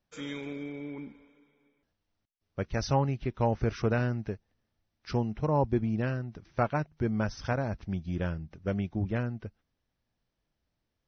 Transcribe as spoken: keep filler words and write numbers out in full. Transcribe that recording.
و کسانی که کافر شدند چون تو را ببینند فقط به مسخره‌ات میگیرند و میگویند